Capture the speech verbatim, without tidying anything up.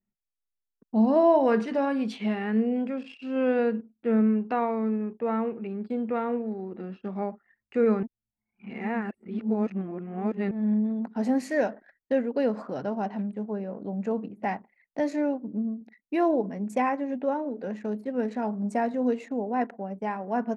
哦，我记得以前就是，嗯，到端午临近端午的时候，就有哎，一波什么什么的。嗯，好像是。就如果有河的话，他们就会有龙舟比赛。但是，嗯，因为我们家就是端午的时候，基本上我们家就会去我外婆家，我外婆